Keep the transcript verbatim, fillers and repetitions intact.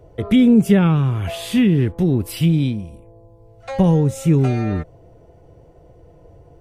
兵家事不期，包休